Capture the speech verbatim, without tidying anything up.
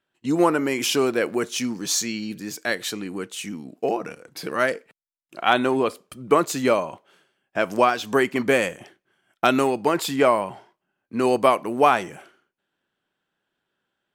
You want to make sure that what you received is actually what you ordered, right? I know a bunch of y'all have watched Breaking Bad. I know a bunch of y'all know about The Wire.